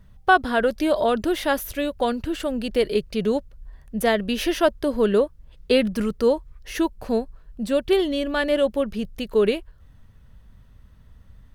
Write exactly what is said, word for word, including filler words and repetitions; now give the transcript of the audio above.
বা ভারতীয় অর্ধশাস্ত্রীয় কণ্ঠসঙ্গীতের একটি রূপ, যার বিশেষত্ব হল এর দ্রুত, সূক্ষ্ম, জটিল নির্মাণের ওপর ভিত্তি করে